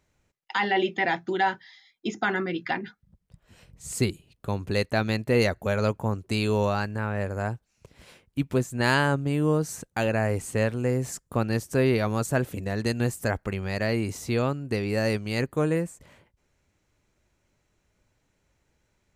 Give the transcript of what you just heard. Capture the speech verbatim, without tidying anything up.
a la literatura hispanoamericana. Sí, completamente de acuerdo contigo, Ana, ¿verdad? Y pues nada, amigos, agradecerles. Con esto llegamos al final de nuestra primera edición de Vida de Miércoles.